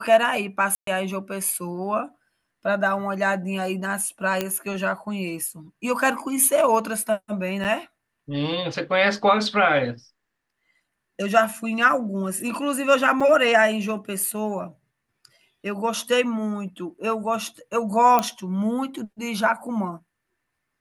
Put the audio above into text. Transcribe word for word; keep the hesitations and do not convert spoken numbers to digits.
quero aí passear em João Pessoa para dar uma olhadinha aí nas praias que eu já conheço. E eu quero conhecer outras também, né? Hum, você conhece quais praias? Eu já fui em algumas. Inclusive, eu já morei aí em João Pessoa. Eu gostei muito. Eu gosto, eu gosto muito de Jacumã.